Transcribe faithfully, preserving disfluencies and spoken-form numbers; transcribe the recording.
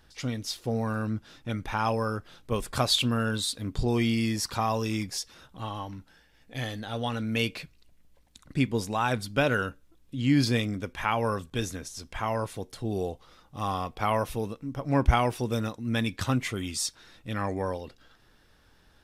transform, empower both customers, employees, colleagues, um, and I want to make people's lives better using the power of business. It's a powerful tool, uh, powerful, more powerful than many countries in our world.